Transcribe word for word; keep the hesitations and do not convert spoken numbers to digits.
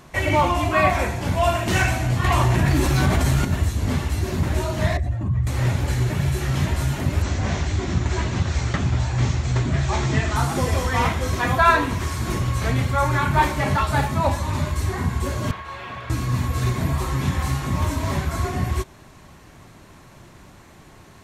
Come on, keep racing. Nathan, when you throw that right, get that left up.